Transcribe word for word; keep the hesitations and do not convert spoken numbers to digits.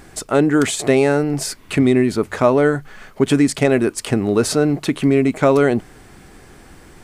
understands communities of color, which of these candidates can listen to community color, and